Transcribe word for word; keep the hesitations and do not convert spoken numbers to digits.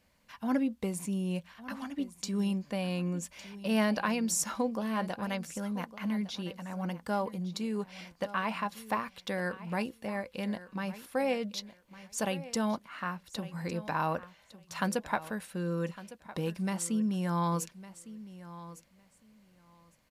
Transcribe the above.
I want to be busy. I want to be doing things. And I am so glad that when I'm feeling that energy and I want to go and do, that I have Factor right there in my fridge so that I don't have to worry about tons of prep for food, big messy meals.